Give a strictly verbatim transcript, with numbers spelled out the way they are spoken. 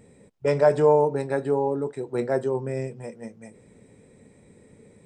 venga yo, venga yo, lo que, venga yo me, me, me, me